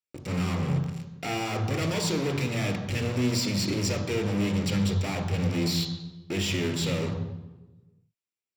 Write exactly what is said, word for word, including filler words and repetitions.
phenomenal. Uh, but I'm also looking at penalties. He's he's up there in the league in terms of five penalties this year. So